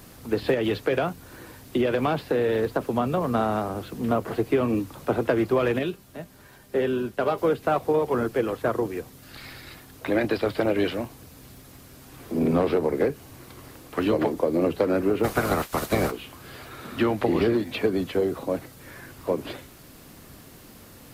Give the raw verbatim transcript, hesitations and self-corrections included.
desea y espera. Y además eh, está fumando, una, una posición bastante habitual en él. ¿eh? El tabaco está a juego con el pelo, o sea, rubio. Clemente, ¿está usted nervioso? No sé por qué. Pues yo... Cuando, cuando no está nervioso... Perder los partidos. Yo un poco... Yo he dicho, he dicho, hijo... Joder.